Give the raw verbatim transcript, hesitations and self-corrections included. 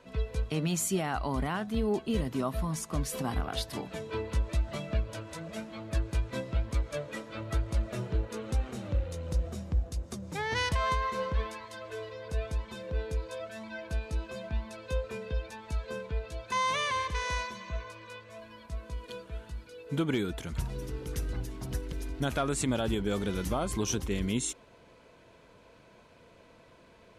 Emisija o radiju i radiofonskom stvaralaštvu. Dobro jutro. Na talasima Radio Beograda dva slušate emisiju